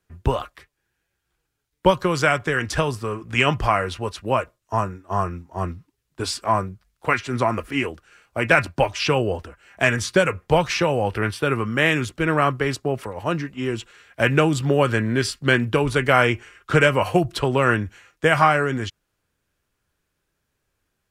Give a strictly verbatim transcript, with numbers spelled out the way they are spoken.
Buck. Buck goes out there and tells the, the umpires what's what on on on this on questions on the field. Like, that's Buck Showalter. And instead of Buck Showalter, instead of a man who's been around baseball for one hundred years and knows more than this Mendoza guy could ever hope to learn, they're hiring this